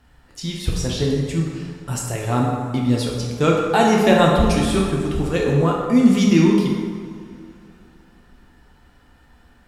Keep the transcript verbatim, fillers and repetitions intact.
sur sa chaîne YouTube, Instagram et bien sûr TikTok. Allez faire un tour, je suis sûr que vous trouverez au moins une vidéo qui